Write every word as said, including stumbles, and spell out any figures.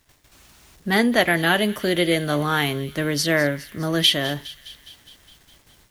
Men that are not included in the line, the reserve, militia.